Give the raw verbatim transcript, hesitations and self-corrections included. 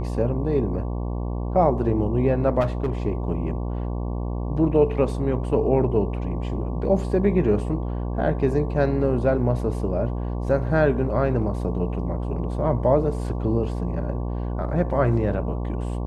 bilgisayarım değil mi? Kaldırayım onu, yerine başka bir şey koyayım. Burada oturasım yoksa orada oturayım. Şimdi bir ofise bir giriyorsun. Herkesin kendine özel masası var. Sen her gün aynı masada oturmak zorundasın. Ama bazen sıkılırsın yani. Hep aynı yere bakıyorsun.